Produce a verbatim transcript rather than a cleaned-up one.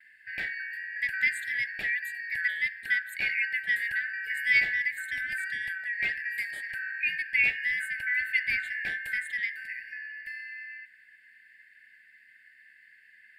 The test electrodes in the lip flaps and interlaminum use the ironic stylus to alter rhythm tension, and the third does a purification of test electrode.